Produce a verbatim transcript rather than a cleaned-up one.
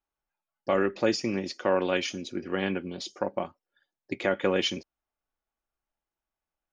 By replacing these correlations with randomness proper, the calculations